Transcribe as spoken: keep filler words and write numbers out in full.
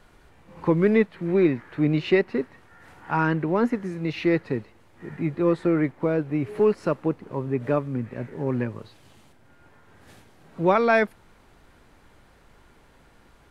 community will to initiate it, and once it is initiated, it also requires the full support of the government at all levels. Wildlife